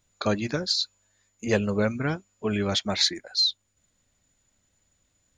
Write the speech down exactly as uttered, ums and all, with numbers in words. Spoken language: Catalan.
collides, i al novembre, olives marcides.